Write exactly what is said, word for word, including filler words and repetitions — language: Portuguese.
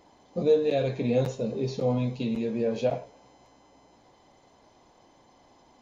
Quando ele era criança, esse homem queria viajar.